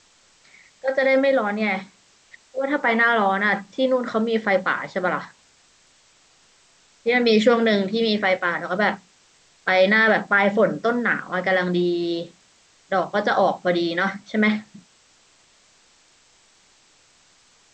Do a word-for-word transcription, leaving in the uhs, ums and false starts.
ก็จะได้ไม่ร้อนไงเพราะว่าถ้าไปหน้าร้อนอ่ะที่นู่นเขามีไฟป่าใช่ปะล่ะที่มันมีช่วงหนึ่งที่มีไฟป่าแล้วก็แบบไปหน้าแบบปลายฝนต้นหนาวอะกำลังดีดอกก็จะออกพอดีเนาะใช่ไหม